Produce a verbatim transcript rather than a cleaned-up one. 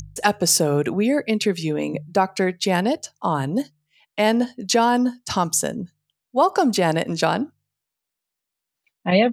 episode, we are interviewing Doctor Janet Ahn and John Thompson. Welcome, Janet and John. Hi,